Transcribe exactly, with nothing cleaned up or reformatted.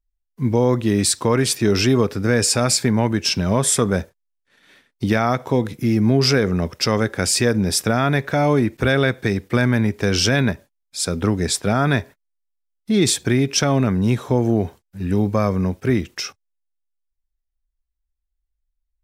Bog je iskoristio život dve sasvim obične osobe, jakog i muževnog čoveka s jedne strane, kao i prelepe i plemenite žene sa druge strane, i ispričao nam njihovu ljubavnu priču.